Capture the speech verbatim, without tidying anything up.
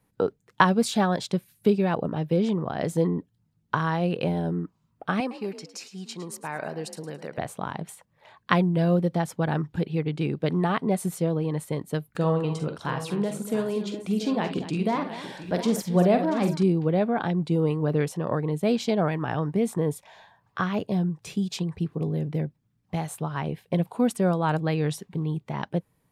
I was challenged to figure out what my vision was, and I am I am here to teach and inspire others to live their best lives. I know that that's what I'm put here to do, but not necessarily in a sense of going into a classroom necessarily and teaching. I could do that, but just whatever I do, whatever I'm doing, whether it's in an organization or in my own business, I am teaching people to live their best life. And of course, there are a lot of layers beneath that, but